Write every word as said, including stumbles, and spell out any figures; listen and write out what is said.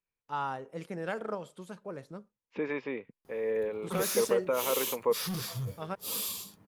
al el general Ross, tú sabes cuál es, ¿no? Sí, sí, sí. El ¿Tú sabes que interpreta a Harrison Ford. Ajá.